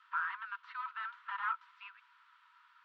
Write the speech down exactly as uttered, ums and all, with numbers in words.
Simon, the two of them set out to see